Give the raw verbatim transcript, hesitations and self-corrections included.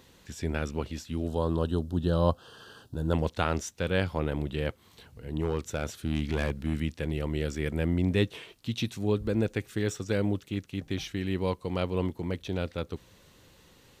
színházban, hisz jóval nagyobb ugye a, nem a tánctere, hanem ugye nyolcszáz főig lehet bővíteni, ami azért nem mindegy. Kicsit volt bennetek félsz az elmúlt két-két és fél év alkalmával, amikor megcsináltátok?